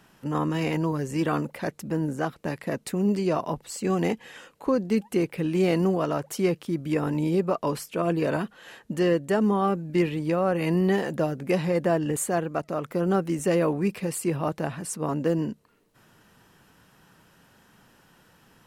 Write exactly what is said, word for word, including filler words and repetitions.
نامه نو وزیران کتبن زخته که توندی یا اپسیونه که دیده کلیه نو ولاتیه کی بیانیه به استرالیا را ده دما بریارن دادگه ده لسر بطال کرنا ویزه یا وی کسی هات حسواندن.